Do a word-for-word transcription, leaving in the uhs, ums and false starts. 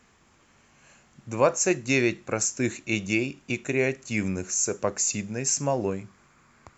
двадцать девять простых идей и креативных с эпоксидной смолой